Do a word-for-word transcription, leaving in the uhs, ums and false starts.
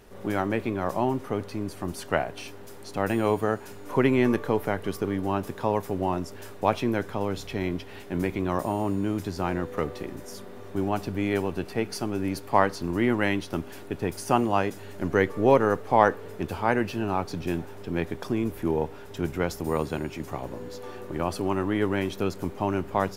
We are making our own proteins from scratch, starting over, putting in the cofactors that we want, the colorful ones, watching their colors change, and making our own new designer proteins. We want to be able to take some of these parts and rearrange them to take sunlight and break water apart into hydrogen and oxygen to make a clean fuel to address the world's energy problems. We also want to rearrange those component parts